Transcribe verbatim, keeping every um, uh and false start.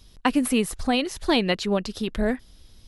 I can see it's plain as plain that you want to keep her.